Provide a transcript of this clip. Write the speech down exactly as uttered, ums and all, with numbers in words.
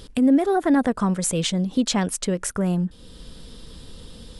In the middle of another conversation, he chanced to exclaim,